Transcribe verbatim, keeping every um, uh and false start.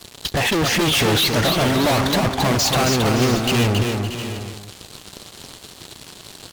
Special features that are unlocked upon starting a new game.